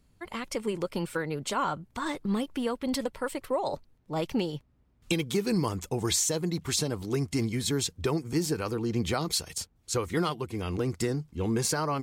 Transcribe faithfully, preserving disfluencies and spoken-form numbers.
aren't actively looking for a new job, but might be open to the perfect role, like me. In a given month, over seventy percent of LinkedIn users don't visit other leading job sites. So if you're not looking on LinkedIn, you'll miss out on